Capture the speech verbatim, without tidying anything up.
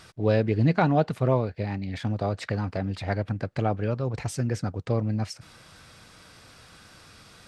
وبيغنيك عن وقت فراغك يعني، عشان ما تقعدش كده ما تعملش حاجة، فانت بتلعب رياضة وبتحسن جسمك وتطور من نفسك.